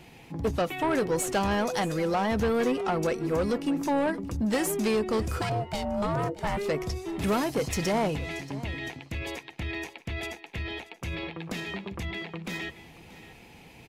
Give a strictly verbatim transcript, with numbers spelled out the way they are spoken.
If affordable style and reliability are what you're looking for, this vehicle couldn't be more perfect. Drive it today.